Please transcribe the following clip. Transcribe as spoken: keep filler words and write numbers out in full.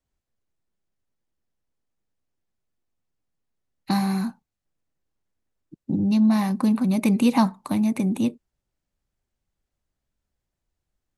À, nhưng mà Quyên có nhớ tình tiết không? Có nhớ tình tiết?